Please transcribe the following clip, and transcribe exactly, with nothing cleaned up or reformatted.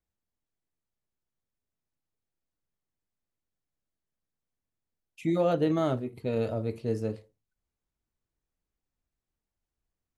Tu auras des mains avec, euh, avec les ailes.